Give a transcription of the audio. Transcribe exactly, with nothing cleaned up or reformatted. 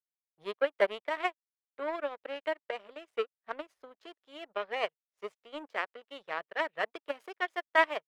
ये कोई तरीका है? टूर ऑपरेटर पहले से हमें सूचित किए बगैर सिस्टीन चैपल की यात्रा रद्द कैसे कर सकता है?